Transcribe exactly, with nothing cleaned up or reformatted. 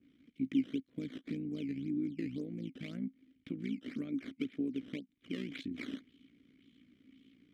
It is a question whether he will be home in time to reach Rugs before the shop closes.